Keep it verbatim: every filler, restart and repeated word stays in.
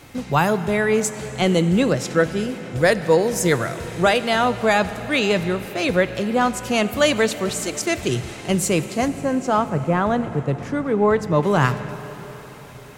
wild berries, and the newest rookie, Red Bull Zero. Right now, grab three of your favorite eight ounce can flavors for six dollars and fifty cents and save ten cents off a gallon with the True Rewards mobile app.